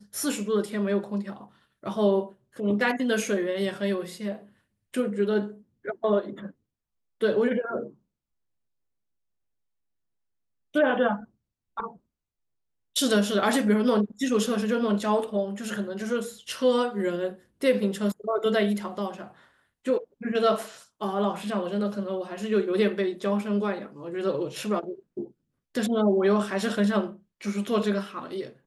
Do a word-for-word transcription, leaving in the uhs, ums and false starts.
四十度的天没有空调，然后可能干净的水源也很有限，就觉得，然后对我就觉得，对啊对啊。是的，是的，而且比如说那种基础设施，就是那种交通，就是可能就是车、人、电瓶车，所有都在一条道上，就就觉得啊、老实讲，我真的可能我还是就有点被娇生惯养了，我觉得我吃不了这个苦，但是呢，我又还是很想就是做这个行业，